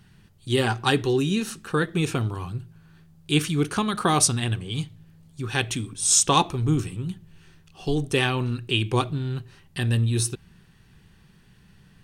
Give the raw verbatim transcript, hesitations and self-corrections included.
Yeah, I believe, correct me if I'm wrong, if you would come across an enemy, you had to stop moving, hold down a button, and then use the